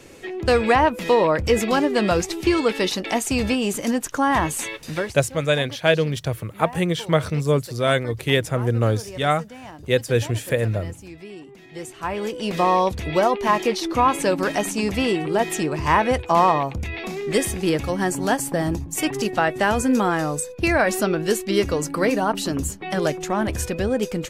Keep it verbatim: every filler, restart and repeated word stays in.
The RAV four is one of the most fuel-efficient S U Vs in its class. Dass man seine Entscheidung nicht davon abhängig machen soll, zu sagen, okay, jetzt haben wir ein neues Jahr, jetzt werde ich mich verändern. This highly evolved, well-packaged crossover S U V lets you have it all. This vehicle has less than sixty-five thousand miles. Here are some of this vehicle's great options: electronic stability control.